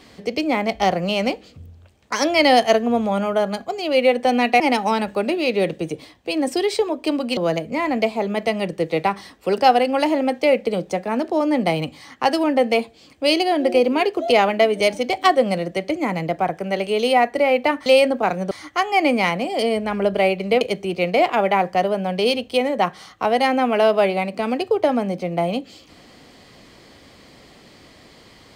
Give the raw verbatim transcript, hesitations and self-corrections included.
എന്നിട്ട് ഞാൻ ഇറങ്ങിയെന്ന് അങ്ങനെ ഇറങ്ങുമ്പോൾ മോനോട് പറഞ്ഞു ഒന്ന് ഈ വീഡിയോ എടുത്ത് തന്നാട്ടെ. അങ്ങനെ ഓനെക്കൊണ്ട് വീഡിയോ എടുപ്പിച്ച്. പിന്നെ സുരേഷ് മുഖ്യം മുക്കി പോലെ ഞാൻ എൻ്റെ ഹെൽമെറ്റ് അങ്ങ് എടുത്തിട്ടാ ഫുൾ കവറിങ്ങുള്ള ഹെൽമെറ്റ് ഇട്ടിന് ഉച്ചക്കാന്ന് പോകുന്നുണ്ടായിന്. അതുകൊണ്ട് എന്തേ വെയിൽ കൊണ്ട് കരിമാടിക്കുട്ടി ആവണ്ട വിചാരിച്ചിട്ട് അതിങ്ങനെ എടുത്തിട്ട് ഞാൻ എൻ്റെ പറക്കുന്നലകയിൽ യാത്രയായിട്ടാ അല്ലേന്ന് പറഞ്ഞത്. അങ്ങനെ ഞാൻ നമ്മൾ ബ്രൈഡിൻ്റെ എത്തിയിട്ടുണ്ട്. അവിടെ ആൾക്കാർ വന്നുകൊണ്ടേ ഇരിക്കുന്നത്. ഇതാ അവരാ നമ്മളെ വഴി കാണിക്കാൻ വേണ്ടി കൂട്ടാൻ വന്നിട്ടുണ്ടായിന്.